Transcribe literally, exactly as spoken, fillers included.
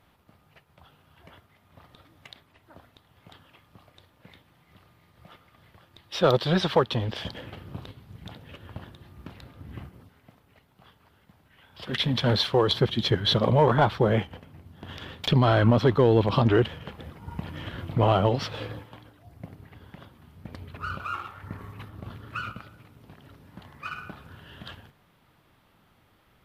So today's the fourteenth. thirteen times four is fifty-two, so I'm over halfway to my monthly goal of one hundred miles.